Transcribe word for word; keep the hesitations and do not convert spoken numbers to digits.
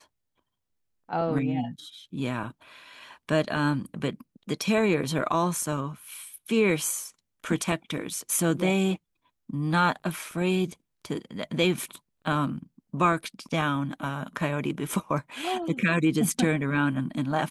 Oh, yeah. range. Yeah. But um, but the terriers are also fierce protectors, so Yeah. they not afraid to. They've um, barked down a coyote before. The coyote just turned around and, and left.